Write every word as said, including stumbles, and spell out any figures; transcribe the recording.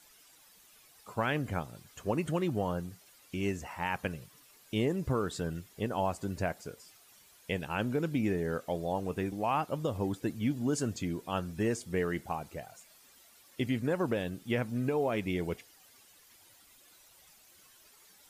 CrimeCon twenty twenty-one is happening in person in Austin, Texas. And I'm going to be there along with a lot of the hosts that you've listened to on this very podcast. If you've never been, you have no idea what